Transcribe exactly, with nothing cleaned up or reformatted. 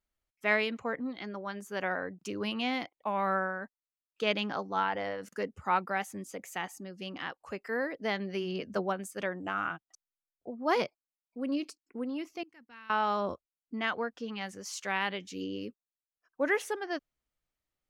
very important, and the ones that are doing it are getting a lot of good progress and success moving up quicker than the the ones that are not. What when you t- when you think about networking as a strategy, what are some of the